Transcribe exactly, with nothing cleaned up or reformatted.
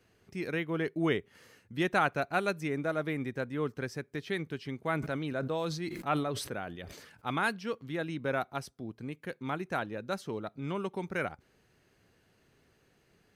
regole U E. Vietata all'azienda la vendita di oltre settecentocinquantamila dosi all'Australia. A maggio via libera a Sputnik, ma l'Italia da sola non lo comprerà.